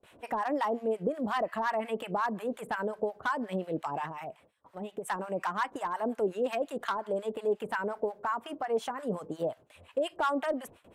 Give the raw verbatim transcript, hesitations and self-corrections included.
के कारण लाइन में दिन भर खड़ा रहने के बाद भी किसानों को खाद नहीं मिल पा रहा है। वहीं किसानों ने कहा कि आलम तो ये है कि खाद लेने के लिए किसानों को काफी परेशानी होती है। एक काउंटर